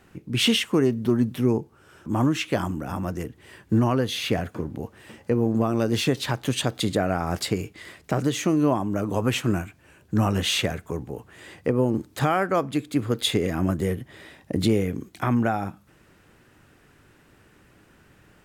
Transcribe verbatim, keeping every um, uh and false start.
বিশেষ করে দরিদ্র মানুষকে আমরা আমাদের নলেজ শেয়ার করব এবং বাংলাদেশের ছাত্রছাত্রী যারা আছে তাদের সঙ্গেও আমরা গবেষণার নলেজ শেয়ার করব। এবং থার্ড অবজেক্টিভ হচ্ছে আমাদের যে আমরা